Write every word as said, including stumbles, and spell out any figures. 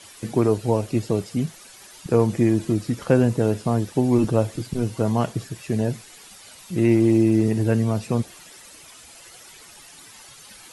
God of War qui est sorti. Donc euh, c'est aussi très intéressant. Je trouve le graphisme vraiment exceptionnel et les animations